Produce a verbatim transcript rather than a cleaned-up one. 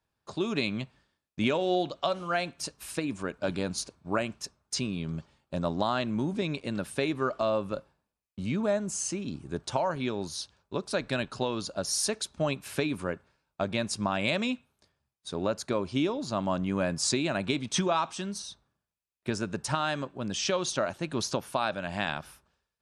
including the old unranked favorite against ranked team. And the line moving in the favor of U N C. The Tar Heels looks like going to close a six-point favorite against Miami. So let's go Heels. I'm on U N C. And I gave you two options because at the time when the show started, I think it was still five and a half.